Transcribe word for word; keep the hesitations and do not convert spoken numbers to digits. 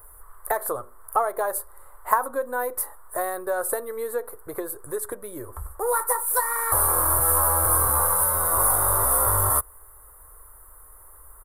Excellent. All right, guys. Have a good night, and uh, send your music, because this could be you. What the fuck?